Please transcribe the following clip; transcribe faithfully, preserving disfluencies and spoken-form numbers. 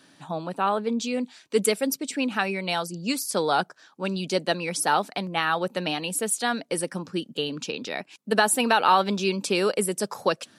home with Olive and June, the difference between how your nails used to look when you did them yourself and now with the Mani system is a complete game changer. The best thing about Olive and June too is it's a quick